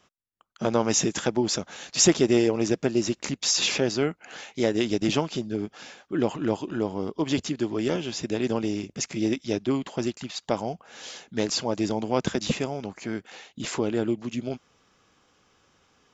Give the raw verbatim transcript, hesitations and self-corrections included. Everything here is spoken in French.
Ah non, mais c'est très beau ça. Tu sais qu'il y a des, on les appelle les eclipse chasers. Il y a des, il y a des gens qui ne, leur, leur, leur euh, objectif de voyage, c'est d'aller dans les, parce qu'il y a, il y a deux ou trois éclipses par an, mais elles sont à des endroits très différents. Donc, euh, il faut aller à l'autre bout du monde